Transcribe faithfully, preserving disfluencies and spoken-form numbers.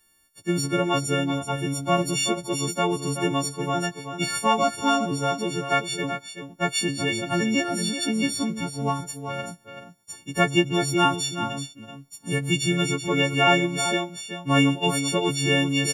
Tym zgromadzeniu, a więc bardzo szybko zostało to zdemaskowane i chwała Panu za to, że tak się, tak się dzieje, ale nieraz rzeczy nie są tak łatwe. I tak jednoznacznie, jak widzimy, że pojawiają się, mają ostrze odzienie,